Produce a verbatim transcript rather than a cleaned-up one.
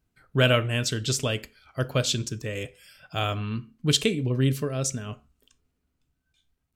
read out an answer, just like our question today, um, which Kate will read for us now.